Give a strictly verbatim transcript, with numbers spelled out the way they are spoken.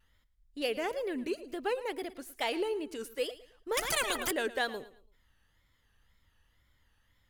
ఎడారి నుండి దుబాయ్ నగరపు స్కైలైన్ని చూస్తే మంత్రముగ్ధులవుతాము.